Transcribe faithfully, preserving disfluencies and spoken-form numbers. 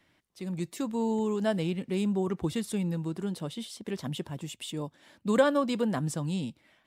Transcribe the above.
지금 유튜브나 네일, 레인보우를 보실 수 있는 분들은 저 씨씨티비를 잠시 봐주십시오. 노란 옷 입은 남성이